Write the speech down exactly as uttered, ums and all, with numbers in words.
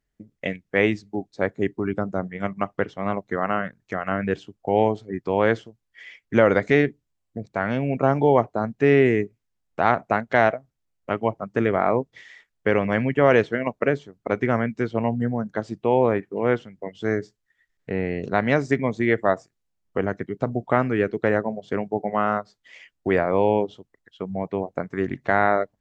en Facebook, sabes que ahí publican también algunas personas los que van a, que van a vender sus cosas y todo eso. Y la verdad es que están en un rango bastante ta- tan cara, algo bastante elevado, pero no hay mucha variación en los precios. Prácticamente son los mismos en casi todas y todo eso. Entonces, eh, la mía sí se consigue fácil. Pues la que tú estás buscando ya tocaría como ser un poco más cuidadoso, porque son motos bastante delicadas,